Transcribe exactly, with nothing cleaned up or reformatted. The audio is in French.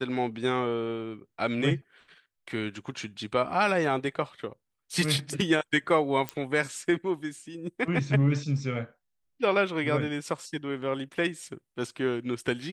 tellement bien euh, amené Oui, que du coup tu te dis pas ah là il y a un décor, tu vois. Si tu te oui, dis il y a un décor ou un fond vert, c'est mauvais signe. oui, c'est mauvais signe, c'est vrai. Alors là, je regardais Ouais. Les Sorciers de Waverly Place parce que nostalgique.